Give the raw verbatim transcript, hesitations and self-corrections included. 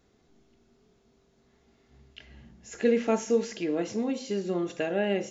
склифосовский восьмой сезон вторая серия